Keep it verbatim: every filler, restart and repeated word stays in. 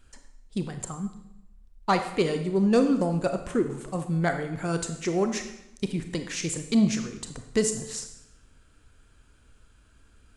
he went on. "I fear you will no longer approve of marrying her to George, if you think she's an injury to the business."